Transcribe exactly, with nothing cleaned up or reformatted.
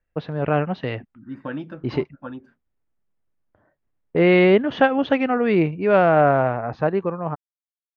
Cosa medio raro, no sé. ¿Y Juanito? Y ¿Cómo sí, está Juanito? eh, no, sa- vos sabés que no lo vi. Iba a salir con unos